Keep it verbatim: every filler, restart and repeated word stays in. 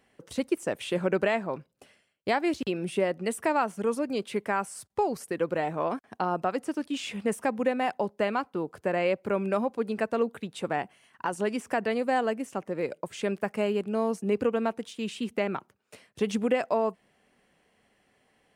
Třetice všeho dobrého. Já věřím, že dneska vás rozhodně čeká spousty dobrého. A bavit se totiž dneska budeme o tématu, které je pro mnoho podnikatelů klíčové a z hlediska daňové legislativy ovšem také jedno z nejproblematičtějších témat. Řeč bude o